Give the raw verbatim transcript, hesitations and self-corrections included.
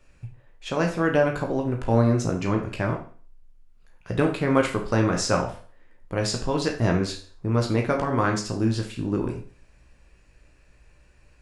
Shall I throw down a couple of Napoleons on joint account? I don't care much for play myself, but I suppose at Ems we must make up our minds to lose a few louis.